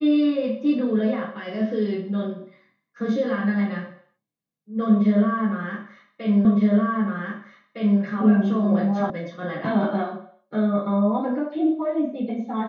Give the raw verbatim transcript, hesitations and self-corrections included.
ที่ที่ดูแล้วอยากไปก็คือนนเขาชื่อร้านอะไรนะนนเทลล่านะเป็นเขาแบบชงเหมือนช็อกโกแลตอ่ะเออเออเอออ๋อมันก็เข้มข้นเลยสิเป็นซอส